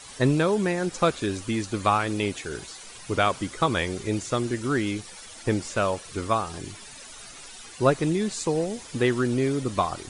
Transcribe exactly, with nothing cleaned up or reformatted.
And no man touches these divine natures without becoming, in some degree, himself divine. Like a new soul, they renew the body.